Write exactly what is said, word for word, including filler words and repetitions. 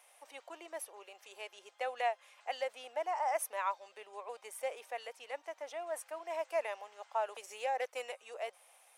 في كل مسؤول في هذه الدولة الذي ملأ أسماعهم بالوعود الزائفة التي لم تتجاوز كونها كلام يقال في زيارة يؤدي